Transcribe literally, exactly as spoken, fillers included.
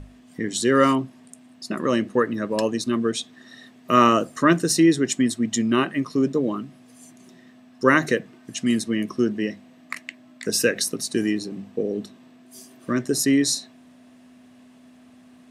Here's zero. It's not really important you have all these numbers. Uh, parentheses, which means we do not include the one. Bracket, which means we include the, the six. Let's do these in bold parentheses.